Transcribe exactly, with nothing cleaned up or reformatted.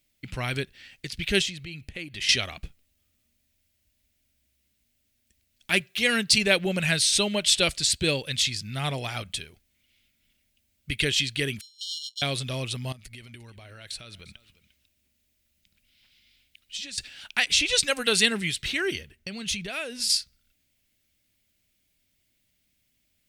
private, it's because she's being paid to shut up. I guarantee that woman has so much stuff to spill, and she's not allowed to because she's getting one thousand dollars a month given to her by her ex-husband. She just, I, she just never does interviews, period. And when she does,